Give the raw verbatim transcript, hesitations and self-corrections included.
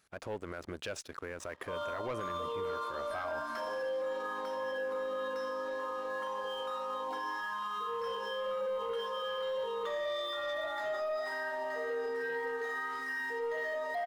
I told him as majestically as I could that I wasn't in the humor for a foul.